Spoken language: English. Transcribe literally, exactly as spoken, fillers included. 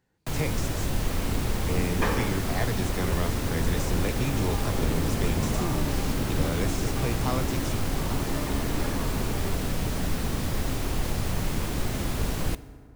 Texas. And I figured Adam is going to run for president, so let me do a couple of those things too. You know, let's just play politics.